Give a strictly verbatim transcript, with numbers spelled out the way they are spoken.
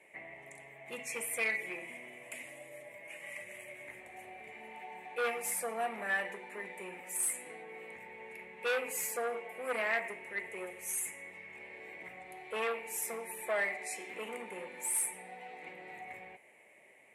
e te servir. Eu sou amado por Deus. Eu sou curado por Deus. Eu sou forte em Deus.